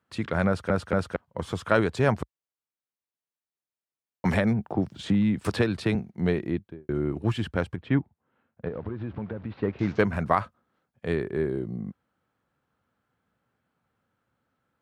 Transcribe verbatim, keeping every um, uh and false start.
artikler, han har skrevet, skrevet, skrevet, og så skrev jeg til ham, om han kunne sige, fortælle ting med et øh, russisk perspektiv. Øh, og på det tidspunkt, der vidste jeg ikke helt, hvem han var. Øh, øh,